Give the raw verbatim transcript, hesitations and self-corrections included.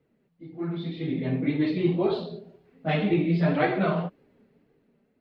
equal to sixty degrees, and previously it was ninety degrees, and right now